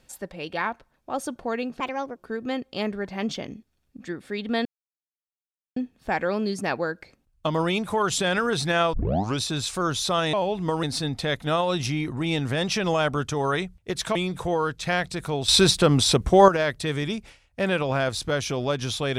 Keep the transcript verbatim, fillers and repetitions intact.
the pay gap while supporting federal recruitment and retention. Drew Friedman, Federal News Network. A Marine Corps Center is now Service's first science called Marine and Technology Reinvention Laboratory. It's called Marine Corps Tactical Systems Support Activity, and it'll have special legislative